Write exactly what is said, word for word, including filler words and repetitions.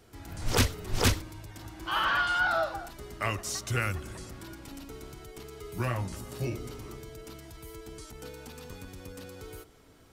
Outstanding. Round four.